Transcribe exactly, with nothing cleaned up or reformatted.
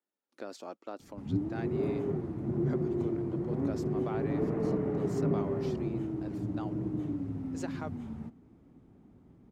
بودكاست على البلاتفورمز الثانية. بحب لكم إنه بودكاست ما بعرف خطة سبعة وعشرين ألف داونلود. إذا حب